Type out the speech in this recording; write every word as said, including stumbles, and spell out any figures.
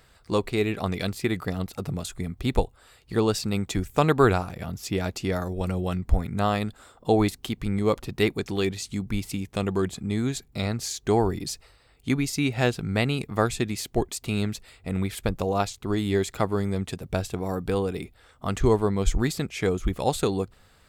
located on the unceded grounds of the Musqueam people. You're listening to Thunderbird Eye on C I T R one oh one point nine, always keeping you up to date with the latest U B C Thunderbirds news and stories. U B C has many varsity sports teams, and we've spent the last three years covering them to the best of our ability. On two of our most recent shows, we've also looked